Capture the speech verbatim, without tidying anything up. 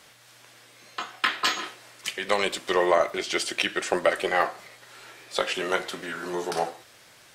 You don't need to put a lot, it's just to keep it from backing out. It's actually meant to be removable.